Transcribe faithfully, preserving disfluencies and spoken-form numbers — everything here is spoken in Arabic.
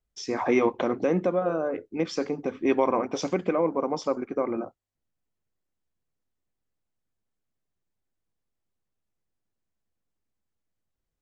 السياحيه والكلام ده. انت بقى نفسك انت في ايه بره؟ انت سافرت الاول بره مصر قبل كده ولا لا؟